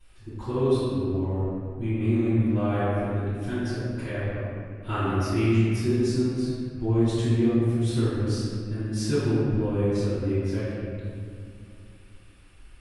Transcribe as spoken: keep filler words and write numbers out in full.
To the close of the war, we mainly relied for the defense of the capital on its aged citizens, boys too young for service, and the civil employees of the executive.